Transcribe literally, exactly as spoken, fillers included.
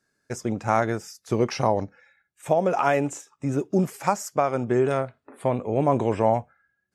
gestrigen Tages zurückschauen. Formel eins, diese unfassbaren Bilder von Romain Grosjean,